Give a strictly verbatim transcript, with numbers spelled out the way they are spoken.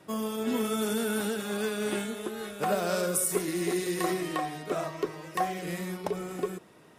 रसी